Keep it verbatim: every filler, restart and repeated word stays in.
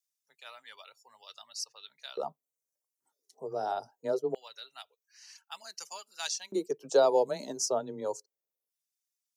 فکر کردم یا برای خانواده‌ام استفاده می‌کردم و نیاز به مبادله نبود. اما اتفاق قشنگی که تو جوامع انسانی میفته